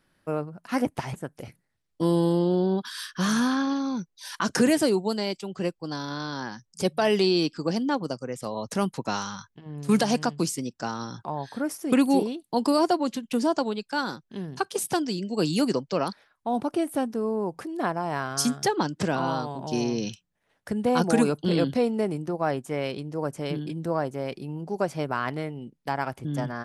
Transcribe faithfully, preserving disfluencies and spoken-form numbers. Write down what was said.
어, 하겠다 했었대. 어, 아, 아, 그래서 요번에 좀 그랬구나. 음, 재빨리 그거 했나 보다, 그래서, 트럼프가. 둘 다 핵 갖고 음, 있으니까. 어, 그럴 수 그리고, 있지. 어, 그거 하다 보, 조, 조사하다 보니까, 음. 파키스탄도 인구가 이억이 넘더라. 어, 파키스탄도 큰 나라야. 진짜 어, 많더라, 어. 거기. 근데 아, 뭐 그리고, 옆에 음, 옆에 있는 인도가 이제 인도가 제일 음, 인도가 이제 인구가 제일 많은 나라가 음. 됐잖아.